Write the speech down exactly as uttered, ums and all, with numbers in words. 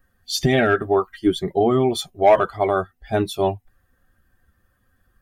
Stannard worked using oils, watercolor, pencil.